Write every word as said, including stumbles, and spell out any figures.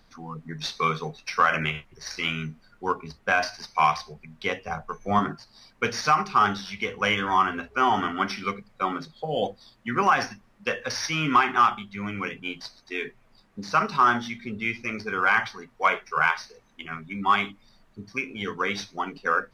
tool at your disposal to try to make the scene work as best as possible to get that performance. But sometimes as you get later on in the film, and once you look at the film as a whole, you realize that, that a scene might not be doing what it needs to do. And sometimes you can do things that are actually quite drastic. You know, you might completely erase one character